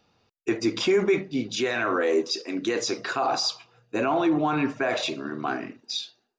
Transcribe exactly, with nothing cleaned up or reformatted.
If the cubic degenerates and gets a cusp, then only one infection remains.